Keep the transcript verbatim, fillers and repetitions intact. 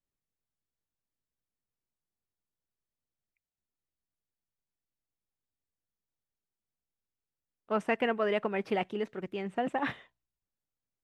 O sea que no podría comer chilaquiles porque tienen salsa.